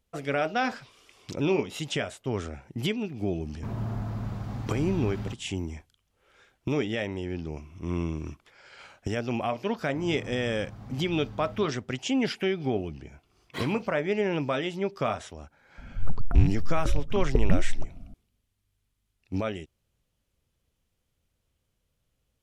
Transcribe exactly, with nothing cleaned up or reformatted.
В городах, ну, сейчас тоже, гибнут голуби. По иной причине. Ну, я имею в виду. М-м, я думаю, а вдруг они э, гибнут по той же причине, что и голуби. И мы проверили на болезнь Ньюкасла. Ньюкасл тоже не нашли. Болезнь.